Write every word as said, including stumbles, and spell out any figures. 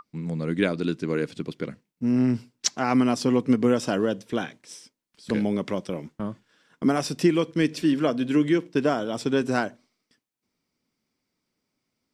Mona, du grävde lite i vad det är för typ av spelare. Mm. Ja, men alltså låt mig börja så här. Red flags. Som okay. många pratar om. Ja. Ja, men alltså tillåt mig tvivla. Du drog ju upp det där. Alltså det här.